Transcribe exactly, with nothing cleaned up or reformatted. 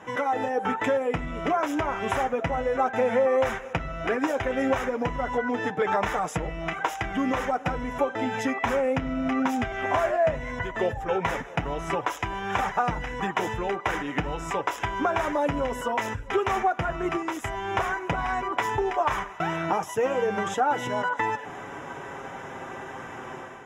Caleb B K, Juanma, tú sabes cuál es la que es. Le dije que le iba a demostrar con múltiples cantazos. You know what I'm me fucking shit, man. Oye, digo flow monstruoso. Digo flow peligroso. Malamañoso. You know what I'm me this. Bang, bang, uva. Hacer, muchacha.